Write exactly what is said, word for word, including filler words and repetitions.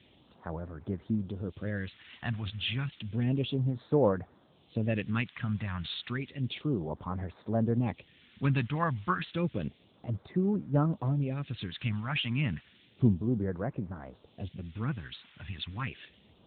however, give heed to her prayers, and was just brandishing his sword so that it might come down straight and true upon her slender neck, when the door burst open, and two young army officers came rushing in, whom Bluebeard recognized as the brothers of his wife.